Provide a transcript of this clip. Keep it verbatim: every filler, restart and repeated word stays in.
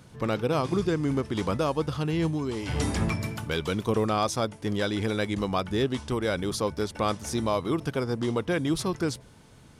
උපනගර අගුළු දැමීම පිළිබඳ අවධානය යොමු වෙයි. මෙල්බන් කොරෝනා ආසාදිතයින් යලි ඉහළ නැගීම මැද්දේ වික්ටෝරියා නිව් සවුත් වෙල්ස් ප්‍රාන්ත සීමාව විවෘත කර තැබීමට නිව් සවුත් වෙල්ස්